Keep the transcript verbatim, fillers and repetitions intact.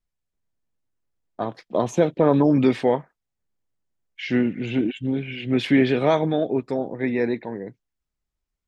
Un, un certain nombre de fois. Je, je, je me, je me suis rarement autant régalé qu'en Grèce.